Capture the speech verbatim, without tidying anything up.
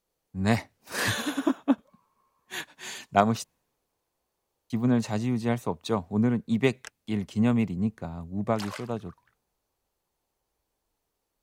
네. 남은 시... 기분을 좌지우지할 수 없죠. 오늘은 이백 일 기념일이니까 우박이 쏟아졌고